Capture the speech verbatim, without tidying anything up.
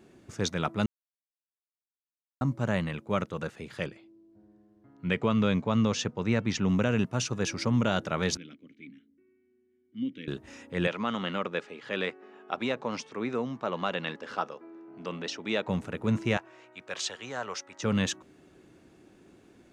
luces de la planta lámpara en el cuarto de Feigele. De cuando en cuando se podía vislumbrar el paso de su sombra a través de la cortina. Mutel, el hermano menor de Feigele, había construido un palomar en el tejado, donde subía con frecuencia y perseguía a los pichones